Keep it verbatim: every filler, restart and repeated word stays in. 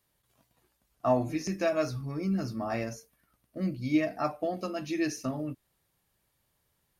Ao visitar as ruínas maias, um guia aponta na direção